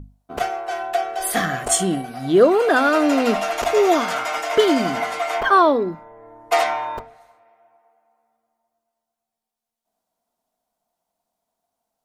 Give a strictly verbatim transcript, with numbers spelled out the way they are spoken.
撒去犹能化碧抛。